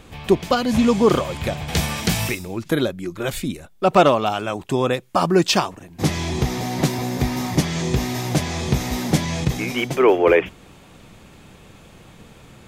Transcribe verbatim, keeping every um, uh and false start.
Toppare di logorroica, ben oltre la biografia. La parola all'autore Pablo Echauren. Il libro vuole